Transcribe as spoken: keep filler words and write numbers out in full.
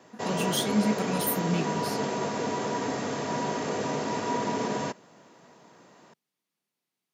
pels ocells i per les formigues.